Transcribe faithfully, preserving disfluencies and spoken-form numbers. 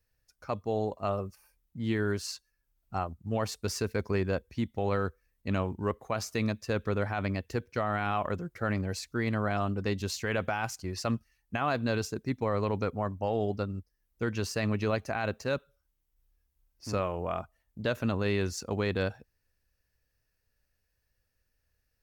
a couple of years, uh, more specifically, that people are, you know, requesting a tip, or they're having a tip jar out, or they're turning their screen around, or they just straight up ask you. Some now I've noticed that people are a little bit more bold, and they're just saying, "Would you like to add a tip?" Hmm. So uh, definitely is a way to